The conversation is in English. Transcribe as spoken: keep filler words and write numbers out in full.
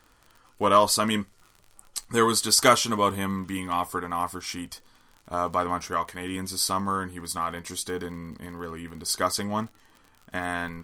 what else? I mean, there was discussion about him being offered an offer sheet uh, by the Montreal Canadiens this summer, and he was not interested in, in really even discussing one. And